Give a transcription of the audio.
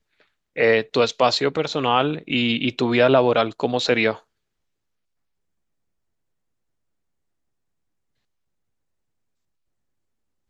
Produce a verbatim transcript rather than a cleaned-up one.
Eh, tu espacio personal y, y tu vida laboral, ¿cómo sería?